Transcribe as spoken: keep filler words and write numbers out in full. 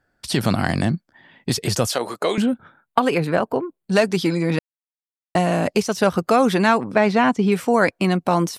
van Arnhem. Is, is dat zo gekozen? Allereerst welkom. Leuk dat jullie er zijn. Uh, is dat zo gekozen? Nou, wij zaten hiervoor in een pand